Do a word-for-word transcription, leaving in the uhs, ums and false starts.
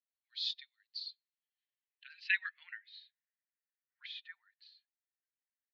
We're stewards. Doesn't say we're owners. We're stewards.